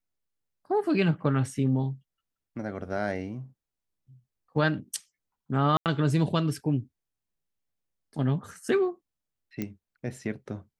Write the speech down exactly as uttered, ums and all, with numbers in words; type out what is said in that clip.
¿Cómo fue que nos conocimos? ¿No te acordás ahí? Juan. No, nos conocimos jugando Scum. ¿O no? Sí, po. Sí, es cierto.